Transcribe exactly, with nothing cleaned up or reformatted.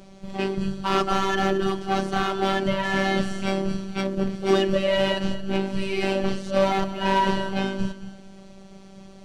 Para look for someone else will make me feel so glad.